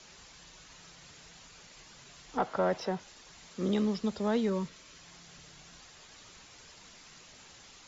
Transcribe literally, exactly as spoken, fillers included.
А Катя? Мне нужно твое.